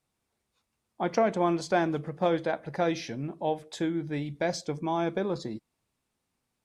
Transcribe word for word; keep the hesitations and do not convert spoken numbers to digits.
I tried to understand the proposed application of to the best of my ability.